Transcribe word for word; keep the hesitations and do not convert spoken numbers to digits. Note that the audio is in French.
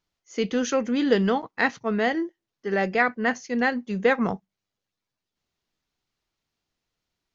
C'est aujourd'hui le nom informel de la Garde nationale du Vermont.